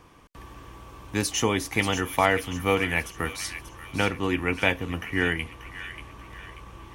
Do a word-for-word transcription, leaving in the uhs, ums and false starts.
This choice came under fire from voting experts, notably Rebecca Mercuri.